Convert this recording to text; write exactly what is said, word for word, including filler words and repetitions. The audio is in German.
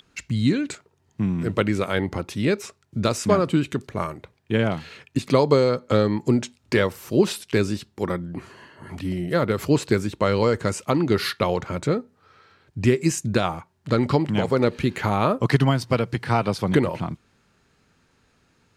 spielt, hm. bei dieser einen Partie jetzt, das war ja. natürlich geplant. Ja, ja. Ich glaube, ähm, und der Frust, der sich, oder die, ja, der Frust, der sich bei Rojakas angestaut hatte, der ist da. Dann kommt ja. auf einer P K. Okay, du meinst bei der P K, das war nicht genau. geplant.